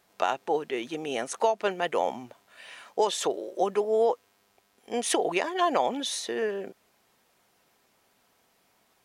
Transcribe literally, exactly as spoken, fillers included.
både gemenskapen med dem och så. Och då såg jag en annons